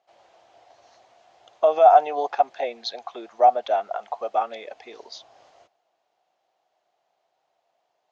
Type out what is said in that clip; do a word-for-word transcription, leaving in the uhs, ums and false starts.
Other annual campaigns include Ramadan and Qurbani appeals.